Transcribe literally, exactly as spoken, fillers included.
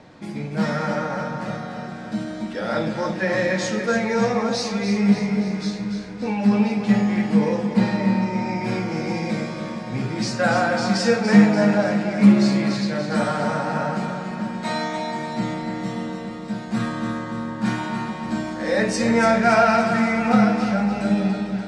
Κι αν ποτέ σου τελειώσεις μόνη και πληγωμένη, μη διστάσεις σε μένα να γυρίσεις ξανά. Έτσι μια αγάπη μάτια μου